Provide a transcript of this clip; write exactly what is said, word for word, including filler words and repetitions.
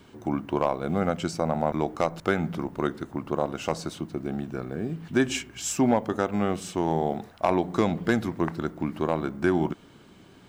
culturale. Noi în acest an am alocat pentru proiecte culturale șase sute de mii de lei. Deci suma pe care noi o să o alocăm pentru proiectele culturale de ur